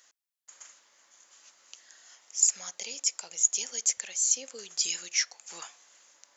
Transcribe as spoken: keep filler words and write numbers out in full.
смотреть как сделать красивую девочку в